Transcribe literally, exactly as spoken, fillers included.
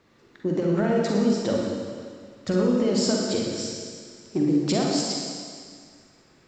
with the right wisdom to rule their subjects in the just